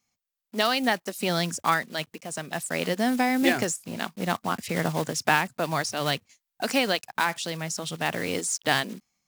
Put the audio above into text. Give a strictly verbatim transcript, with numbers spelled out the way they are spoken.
knowing that the feelings aren't like because I'm afraid of the environment, because, yeah. you know, we don't want fear to hold us back, but more so like, okay, like actually my social battery is done.